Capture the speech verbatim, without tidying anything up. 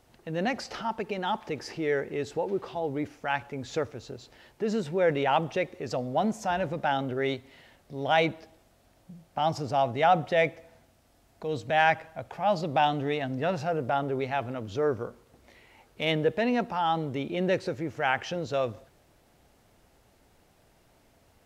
And the next topic in optics here is what we call refracting surfaces. This is where the object is on one side of a boundary, light bounces off the object, goes back across the boundary, and on the other side of the boundary we have an observer. And depending upon the index of refractions of